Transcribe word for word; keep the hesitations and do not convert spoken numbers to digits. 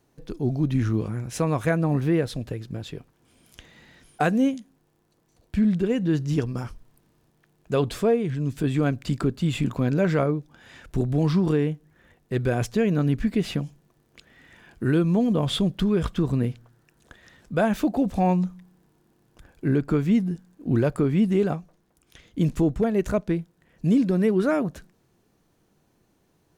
au goût du jour, hein, sans rien enlever à son texte, bien sûr. Année puldrée de se dire main. D'autrefois, nous faisions un petit cotis sur le coin de la Jaou pour bonjourer. Eh bien, à cette heure, il n'en est plus question. Le monde en son tout est retourné. Ben, il faut comprendre. Le Covid ou la Covid est là. Il ne faut point l'attraper, ni le donner aux autres.